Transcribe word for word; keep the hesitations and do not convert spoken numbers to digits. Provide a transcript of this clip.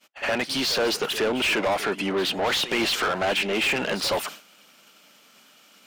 Haneke says that films should offer viewers more space for imagination and self